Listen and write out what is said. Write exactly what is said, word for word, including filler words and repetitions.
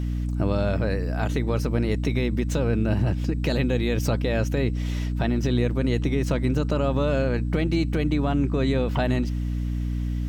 अब आर्थिक वर्ष पनि यत्तिकै बित्छ क्यालेन्डर इयर सके जस्तै फाइनेन्सियल इयर पनि यत्तिकै सकिन्छ। तर अब ट्वेन्टी ट्वेन्टी वानको यो फाइनेन्स